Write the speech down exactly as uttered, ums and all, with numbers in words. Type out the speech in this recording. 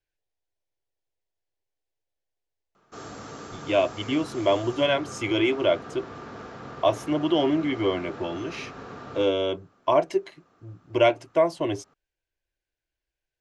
Ya biliyorsun ben bu dönem sigarayı bıraktım. Aslında bu da onun gibi bir örnek olmuş. Ee, Artık bıraktıktan sonra